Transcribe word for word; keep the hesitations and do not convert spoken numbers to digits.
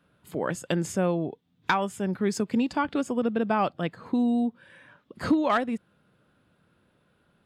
force. And so, Allison Caruso, can you talk to us a little bit about like who, who are these?